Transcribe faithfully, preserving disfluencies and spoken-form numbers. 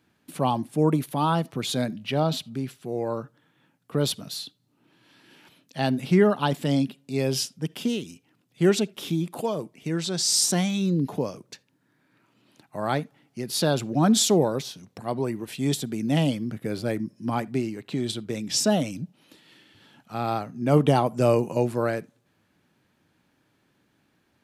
from forty-five percent just before Christmas. And here, I think, is the key. Here's a key quote. Here's a sane quote. All right? It says one source, who probably refused to be named because they might be accused of being sane, uh, no doubt, though, over at